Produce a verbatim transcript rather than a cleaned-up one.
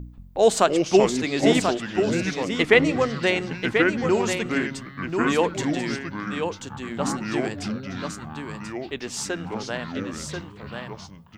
All such all boasting is evil. If anyone then, if anyone knows the good, they ought to do, they ought to do, doesn't do it, doesn't do it, it is sin for them, it is sin for them.